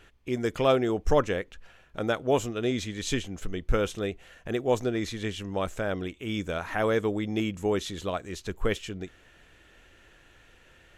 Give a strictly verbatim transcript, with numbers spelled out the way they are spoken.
in the colonial project, and that wasn't an easy decision for me personally, and it wasn't an easy decision for my family either. However, we need voices like this to question the